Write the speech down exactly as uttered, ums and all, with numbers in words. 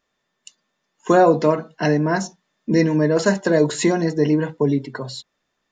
Fue autor, además, de numerosas traducciones de libros políticos.